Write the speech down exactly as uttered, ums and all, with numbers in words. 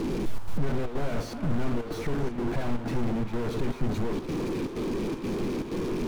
Nevertheless, a number of strictly Palatine jurisdictions were